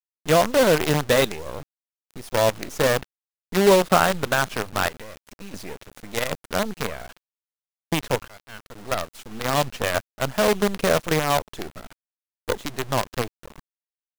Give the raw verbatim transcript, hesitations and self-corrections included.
Yonder in Belial, he suavely said, you will find the matter of my death easier to forget than here. He took her hat and gloves from the armchair and held them carefully out to her, but she did not take them.